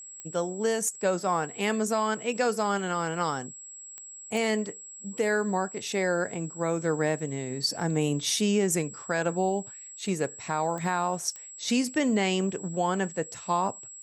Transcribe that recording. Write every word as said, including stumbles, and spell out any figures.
The list goes on. Amazon, it goes on and on and on. And their market share and grow their revenues. I mean, she is incredible. She's a powerhouse. She's been named one of the top